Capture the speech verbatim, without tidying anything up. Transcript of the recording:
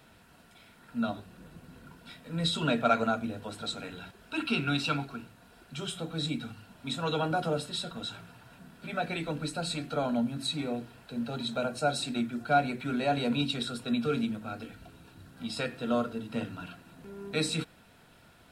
No. Nessuna è paragonabile a vostra sorella. Perché noi siamo qui? Giusto quesito. Mi sono domandato la stessa cosa. Prima che riconquistassi il trono, mio zio tentò di sbarazzarsi dei più cari e più leali amici e sostenitori di mio padre, i sette lord di Telmar. Essi